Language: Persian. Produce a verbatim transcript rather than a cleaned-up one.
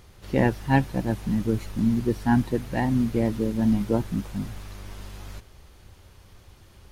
که از هر طرف نگاش کنی به سمتت برمیگرده و نگات میکنه.